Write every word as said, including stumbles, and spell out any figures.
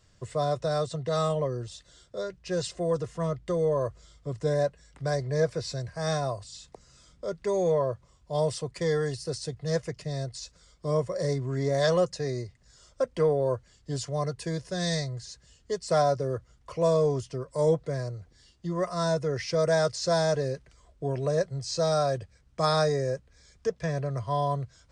for five thousand dollars uh, just for the front door of that magnificent house. A door also carries the significance of a reality. A door is one of two things. It's either closed or open. You are either shut outside it or let inside by it, depending on